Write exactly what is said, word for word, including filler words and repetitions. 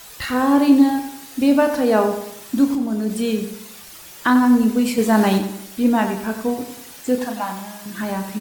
थारैनो बे बाथ्रायाव दुखु मोनोदि आं आंनि बैसो जानाय बिमा बिफाखौ जोथोन लानो हायाखै।